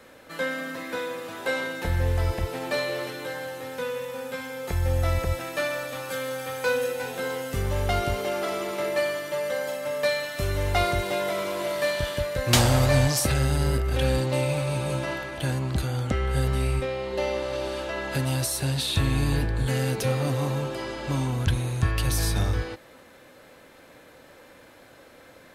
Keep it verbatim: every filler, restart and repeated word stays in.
너는 사랑이란 걸 아니 아니야 사실 나도 모르겠어.